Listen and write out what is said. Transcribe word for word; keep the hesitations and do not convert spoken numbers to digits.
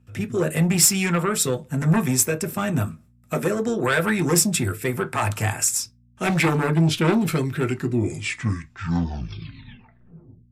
people at N B C Universal, and the movies that define them. Available wherever you listen to your favorite podcasts. I'm Joe Morgenstern, the film critic of the Wall Street Journal.